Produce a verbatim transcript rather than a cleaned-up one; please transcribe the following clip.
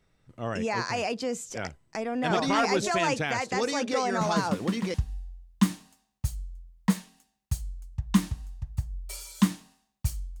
All right. Yeah, okay. I, I just, yeah. I don't know. And the card I, was I feel fantastic. Like that, that's what do you like get going your all husband? Out. What do you get?